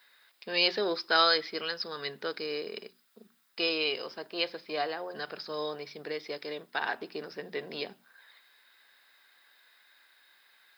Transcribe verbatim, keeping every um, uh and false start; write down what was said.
Que me hubiese gustado decirle en su momento que, que, o sea, que ella se hacía la buena persona y siempre decía que era empática y no se entendía.